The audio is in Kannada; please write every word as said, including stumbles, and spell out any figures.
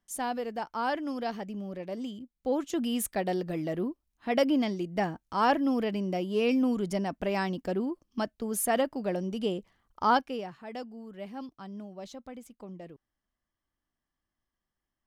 ಸಾವಿರದ ಆರುನೂರ ಹದಿಮೂರರಲ್ಲಿ ಪೋರ್ಚುಗೀಸ್ ಕಡಲ್ಗಳ್ಳರು ಹಡಗಿನಲ್ಲಿದ್ದ ಆರುನೂರರಿಂದ ಏಳುನೂರು ಜನ ಪ್ರಯಾಣಿಕರು ಮತ್ತು ಸರಕುಗಳೊಂದಿಗೆ ಆಕೆಯ ಹಡಗು ರೆಹಮ್ ಅನ್ನು ವಶಪಡಿಸಿಕೊಂಡರು.